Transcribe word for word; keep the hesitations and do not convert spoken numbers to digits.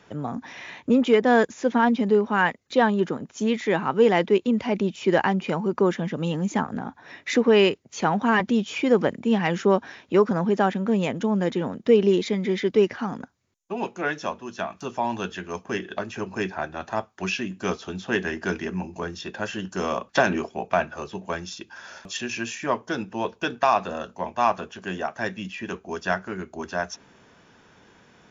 盟。您觉得四方安全对话这样一种机制哈，未来对印太地区的安全会构成什么影响呢？是会强化地区的稳定，还是说有可能会造成更严重的这种对立甚至是对抗呢？从我个人角度讲，四方的这个会安全会谈呢，它不是一个纯粹的一个联盟关系，它是一个战略伙伴合作关系。其实需要更多、更大的、广大的这个亚太地区的国家，各个国家